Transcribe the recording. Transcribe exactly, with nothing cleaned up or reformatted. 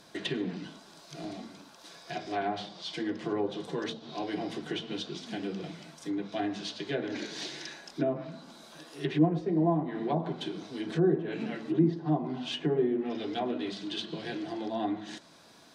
tune. Um, at last, String of Pearls, of course, I'll Be Home for Christmas is kind of the thing that binds us together. Now, if you want to sing along, you're welcome to. We encourage it, or at least hum. Surely you know the melodies, and just go ahead and hum along.